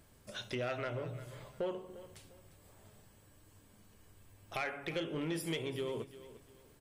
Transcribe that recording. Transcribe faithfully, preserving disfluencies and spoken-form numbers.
हथियार ना हो, और आर्टिकल उन्नीस में ही जो